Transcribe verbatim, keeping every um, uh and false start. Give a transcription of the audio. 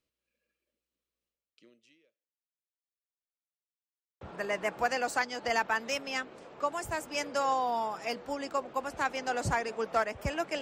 que un día... Después de los años de la pandemia, ¿cómo estás viendo el público? ¿Cómo estás viendo los agricultores? ¿Qué es lo que